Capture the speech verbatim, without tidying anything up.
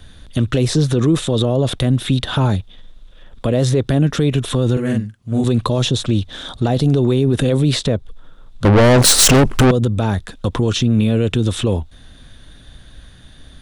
In places, the roof was all of ten feet high. But as they penetrated further in, moving cautiously, lighting the way with every step, the walls sloped toward the back, approaching nearer to the floor.